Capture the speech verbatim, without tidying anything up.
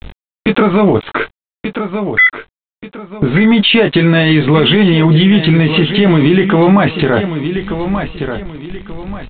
Петрозаводск. Петрозаводск. Замечательное изложение удивительной системы великого мастера.